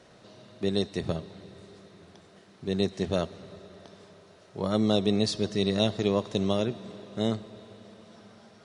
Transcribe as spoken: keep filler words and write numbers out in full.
بالاتفاق بالاتفاق وأما بالنسبة لآخر وقت المغرب ها